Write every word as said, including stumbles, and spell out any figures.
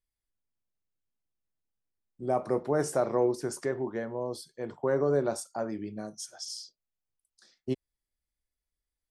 La propuesta, Rose, es que juguemos el juego de las adivinanzas.